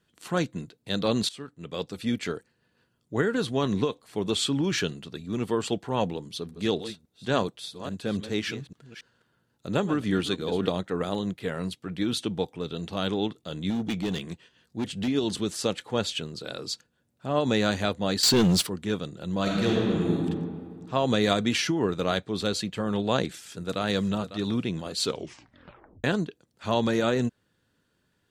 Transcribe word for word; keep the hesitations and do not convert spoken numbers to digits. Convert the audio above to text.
frightened and uncertain about the future. Where does one look for the solution to the universal problems of guilt, doubt, and temptation? A number of years ago, Doctor Alan Cairns produced a booklet entitled A New Beginning, which deals with such questions as, how may I have my sins forgiven and my guilt removed? How may I be sure that I possess eternal life and that I am not deluding myself? And how may I